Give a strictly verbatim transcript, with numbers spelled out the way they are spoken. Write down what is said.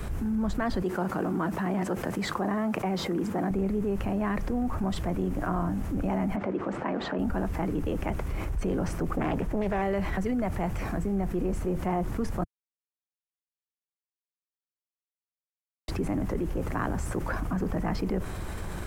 Most második alkalommal pályázott az iskolánk, első ízben a Délvidéken jártunk, most pedig a jelen hetedik osztályosainkkal a Felvidéket céloztuk meg. Mivel az ünnepet, az ünnepi részvételt pluszpont tizenötödikét válasszuk az utazási idő.